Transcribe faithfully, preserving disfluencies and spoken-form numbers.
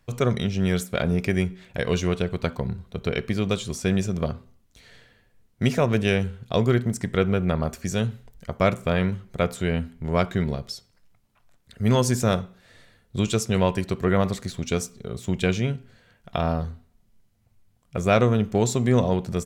o softwarovom inžinierstve a niekedy aj o živote ako takom. Toto je epizóda číslo sedemdesiatdva. Michal vedie algoritmický predmet na Matfize a part-time pracuje vo Vacuum Labs. V minulosti sa zúčastňoval týchto programátorských súťaž, súťaží a, a zároveň pôsobil, alebo teda